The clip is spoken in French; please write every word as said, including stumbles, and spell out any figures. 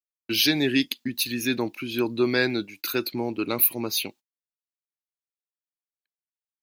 Générique utilisé dans plusieurs domaines du traitement de l'information.